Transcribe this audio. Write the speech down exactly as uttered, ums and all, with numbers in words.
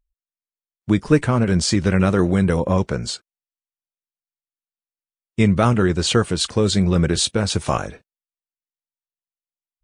We click on it and see that another window opens. In boundary, the surface closing limit is specified.